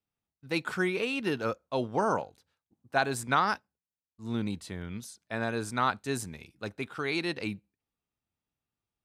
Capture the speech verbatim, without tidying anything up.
they created a, a world that is not Looney Tunes and that is not Disney. Like, they created a